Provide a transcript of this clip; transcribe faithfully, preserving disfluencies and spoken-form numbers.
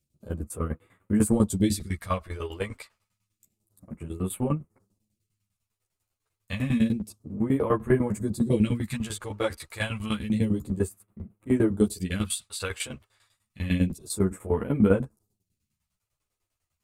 edit, sorry. We just want to basically copy the link, which is this one. And we are pretty much good to go. Now we can just go back to Canva. In here, we can just either go to the apps section and search for embed.